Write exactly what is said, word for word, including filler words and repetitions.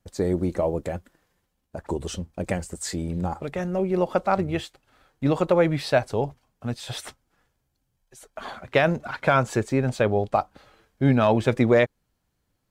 But here we go again at Goodison against a team that. But again, no, you look at that and just you look at the way we've set up, and it's just, it's, again, I can't sit here and say, well, that who knows if they work.